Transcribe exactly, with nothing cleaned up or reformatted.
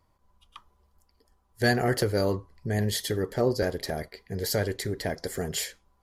Van Artevelde managed to repel that attack and decided to attack the French.